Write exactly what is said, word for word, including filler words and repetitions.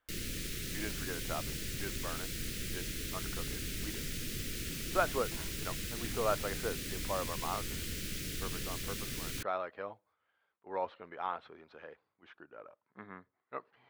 You didn't forget to top it. You didn't burn it. You didn't undercook it. We did. So that's what, you know, and we still, that's like I said, being part of our monitor. Perfect on purpose. We're going to try like hell. But we're also going to be honest with you and say, hey, we screwed that up. Mm-hmm. Yep.